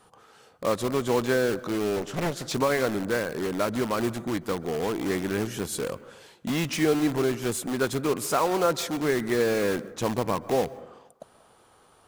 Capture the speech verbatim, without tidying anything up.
아, 저도 저 어제 그 촬영해서 지방에 갔는데, 예, 라디오 많이 듣고 있다고 얘기를 해주셨어요. 이주연님 보내주셨습니다. 저도 사우나 친구에게 전파받고